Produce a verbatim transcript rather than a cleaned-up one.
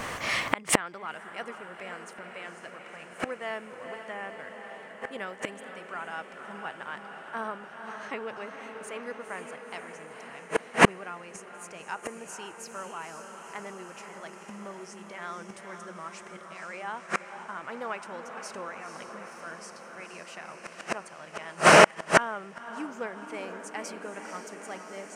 and found a lot of my other favorite bands from bands that were playing for them or with them, or, you know, things that they brought up and whatnot. Um, I went with the same group of friends like every single time. And we would always stay up in the seats for a while, and then we would try to like mosey down towards the mosh pit area. Um, I know I told a story on like my first radio show, but I'll tell it again. Um, you learn things as you go to concerts like this.